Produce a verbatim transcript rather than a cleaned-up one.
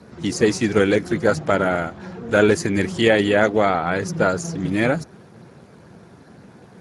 y seis hidroeléctricas para darles energía y agua a estas mineras.